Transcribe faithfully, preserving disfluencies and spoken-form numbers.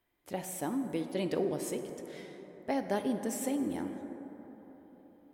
Stressen byter inte åsikt, bäddar inte sängen.